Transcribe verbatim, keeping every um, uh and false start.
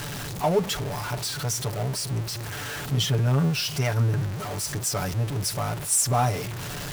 Autor hat Restaurants mit Michelin-Sternen ausgezeichnet, und zwar zwei.